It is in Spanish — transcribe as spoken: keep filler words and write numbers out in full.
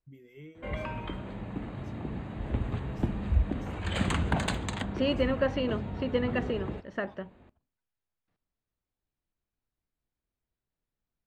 videos. Sí, tiene un casino. Sí, tienen casino. Exacto.